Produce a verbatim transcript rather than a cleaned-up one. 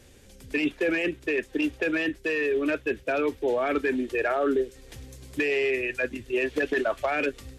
Tristemente, tristemente un atentado cobarde, miserable de las disidencias de la FARC